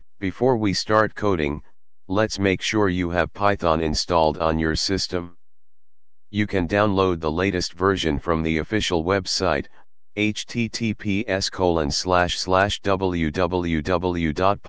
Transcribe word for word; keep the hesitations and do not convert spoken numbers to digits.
Before we start coding, let's make sure you have Python installed on your system. You can download the latest version from the official website, h t t p s colon slash slash w w w dot